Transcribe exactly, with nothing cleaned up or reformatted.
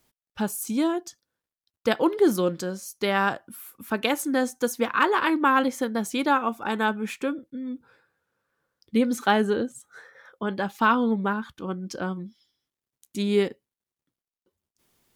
passiert, der ungesund ist, der f- vergessen lässt, dass wir alle einmalig sind, dass jeder auf einer bestimmten Lebensreise ist und Erfahrungen macht und ähm, die